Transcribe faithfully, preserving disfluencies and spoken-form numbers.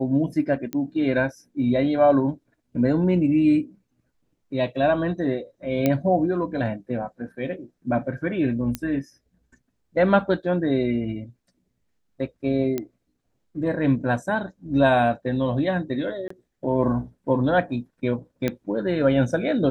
o música que tú quieras y ya llévalo en vez de un mini D, ya claramente es obvio lo que la gente va a preferir, va a preferir. Entonces, ya es más cuestión de, de que de reemplazar las tecnologías anteriores por, por nuevas que, que, que puede vayan saliendo.